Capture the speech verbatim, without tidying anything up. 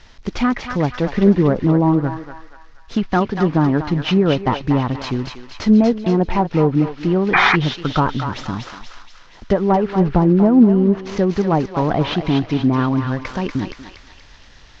The tax collector could endure it no longer. He felt a desire to jeer at that beatitude, to make Anna Pavlovna feel that she had forgotten herself, that life was by no means so delightful as she fancied now in her excitement.